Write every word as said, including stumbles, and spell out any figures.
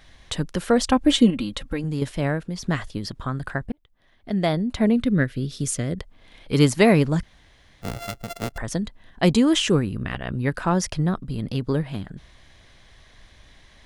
took the first opportunity to bring the affair of Miss Matthews upon the carpet, and then, turning to Murphy, he said, "It is very lucky at present. I do assure you, madam, your cause cannot be in abler hands."